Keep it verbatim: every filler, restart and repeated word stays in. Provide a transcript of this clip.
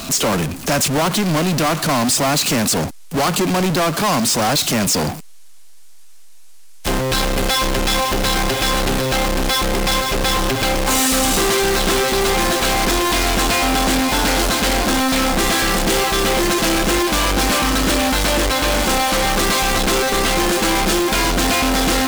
started. That's rocketmoney.com slash cancel. rocketmoney.com slash cancel.